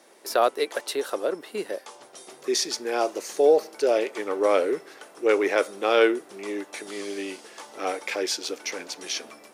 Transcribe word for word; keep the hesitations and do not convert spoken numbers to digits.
साथ एक अच्छी खबर भी है। This is now the fourth day in a row where we have no new community uh, cases of transmission.